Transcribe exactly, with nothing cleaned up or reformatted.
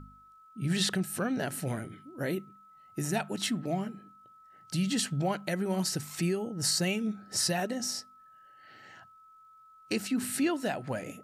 You just confirm that for him, right? Is that what you want? Do you just want everyone else to feel the same sadness? If you feel that way,